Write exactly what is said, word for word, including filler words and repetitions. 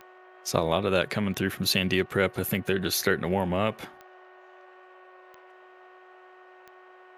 Saw a lot of that coming through from Sandia Prep. I think they're just starting to warm up.